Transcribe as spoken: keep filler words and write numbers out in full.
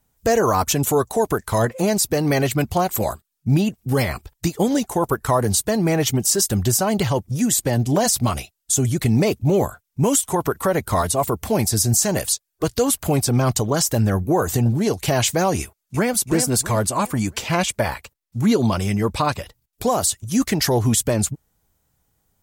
better option for a corporate card and spend management platform. Meet Ramp, the only corporate card and spend management system designed to help you spend less money so you can make more. Most corporate credit cards offer points as incentives, but those points amount to less than their worth in real cash value. Ramp's business Ramp, cards Ramp, offer you cash back, real money in your pocket. Plus, you control who spends